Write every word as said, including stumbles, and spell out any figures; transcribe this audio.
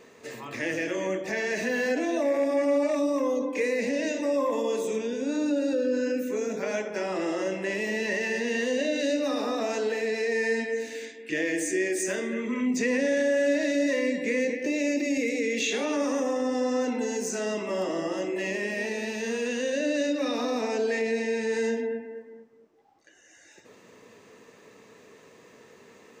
ठहरो ठहरो के वो जुल्फ हटाने वाले कैसे समझेंगे तेरी शान ज़माने वाले।